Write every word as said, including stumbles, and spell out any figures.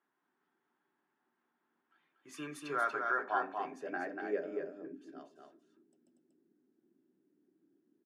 He seems to have a grip on things and idea of himself.